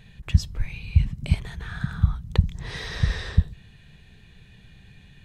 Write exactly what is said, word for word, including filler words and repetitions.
Just breathe in and out.